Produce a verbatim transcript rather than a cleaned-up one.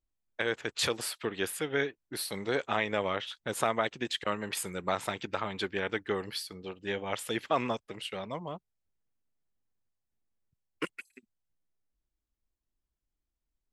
Evet, evet, çalı süpürgesi ve üstünde ayna var. Ve sen belki de hiç görmemişsindir. Ben sanki daha önce bir yerde görmüşsündür diye varsayıp anlattım şu an ama.